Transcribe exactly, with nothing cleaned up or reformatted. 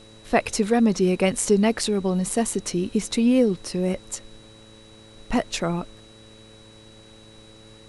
Effective remedy against inexorable necessity is to yield to it. Petrarch.